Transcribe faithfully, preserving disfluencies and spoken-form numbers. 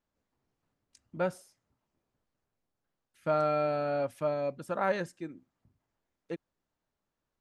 بس ف فبصراحه هي سكن.